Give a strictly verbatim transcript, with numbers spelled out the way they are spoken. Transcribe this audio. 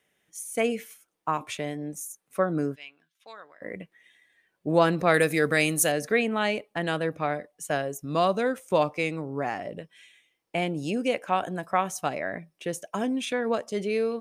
safe options for moving forward. One part of your brain says green light, another part says motherfucking red. And you get caught in the crossfire, just unsure what to do